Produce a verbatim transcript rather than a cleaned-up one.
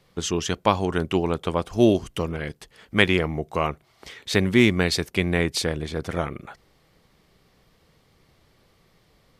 ja pahuuden tuulet ovat huuhtoneet, median mukaan, sen viimeisetkin neitseelliset rannat.